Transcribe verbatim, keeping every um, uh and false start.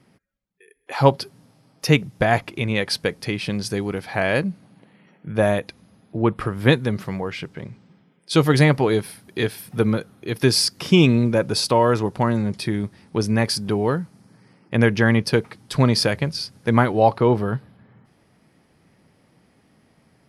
helped take back any expectations they would have had that would prevent them from worshiping. So, for example, if if the if this king that the stars were pointing them to was next door, and their journey took twenty seconds, they might walk over